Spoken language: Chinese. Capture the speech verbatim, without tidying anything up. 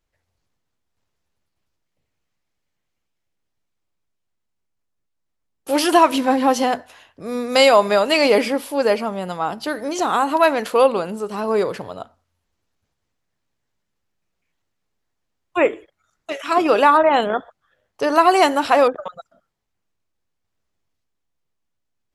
不是它品牌标签，嗯，没有没有，那个也是附在上面的嘛。就是你想啊，它外面除了轮子，它还会有什么呢？对，对，它有拉链，然后对拉链，那还有什么？